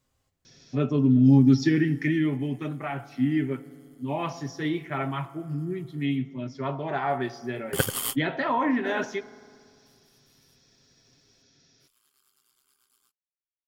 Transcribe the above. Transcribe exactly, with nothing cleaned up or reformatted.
Para todo mundo, o Senhor Incrível voltando para ativa. Nossa, isso aí, cara, marcou muito minha infância. Eu adorava esses heróis. E até hoje, né, assim...